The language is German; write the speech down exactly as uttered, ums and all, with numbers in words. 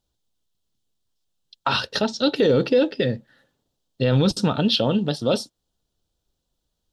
Ach, krass, okay, okay, okay. Ja, musst du mal anschauen. Weißt du was?